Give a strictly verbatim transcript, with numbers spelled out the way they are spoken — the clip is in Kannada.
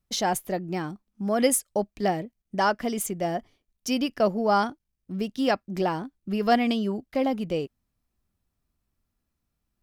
ಶಾಸ್ತ್ರಜ್ಞ ಮೊರಿಸ್ ಒಪ್ಲರ್ ದಾಖಲಿಸಿದ ಚಿರಿಕಹುಆ ವಿಕಿಅಪ್ಗ್ಲ ವಿವರಣೆಯು ಕೆಳಗಿದೆ